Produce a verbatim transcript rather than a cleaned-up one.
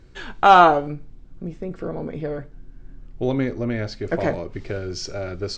Um, let me think for a moment here. Well, let me let me ask you a follow-up, okay. because uh, this